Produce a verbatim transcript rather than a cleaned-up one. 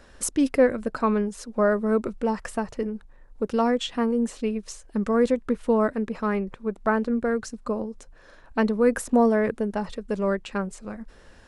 Speaker of the Commons wore a robe of black satin, with large hanging sleeves, embroidered before and behind with Brandenburgs of gold, and a wig smaller than that of the Lord Chancellor.